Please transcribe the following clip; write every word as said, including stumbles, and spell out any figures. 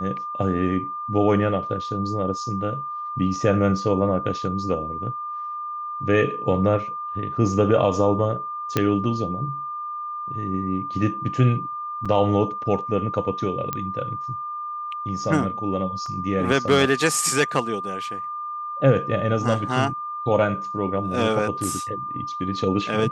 E, ay- bu oynayan arkadaşlarımızın arasında bilgisayar mühendisi olan arkadaşlarımız da vardı. Ve onlar e, hızla bir azalma şey olduğu zaman e, gidip bütün download portlarını kapatıyorlardı internetin. Hı. İnsanlar kullanamasın, diğer Ve insanlar. böylece size kalıyordu her şey. Evet, yani en azından Aha. bütün torrent programlarını kapatıyorduk. Evet. Hiçbiri çalışmıyor. Evet.